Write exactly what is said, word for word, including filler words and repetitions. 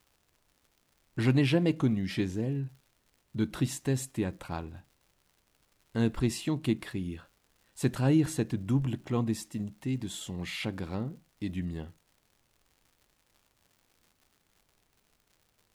Je n'ai jamais connu chez elle de tristesse théâtrale. Impression qu'écrire, c'est trahir cette double clandestinité de son chagrin et du mien.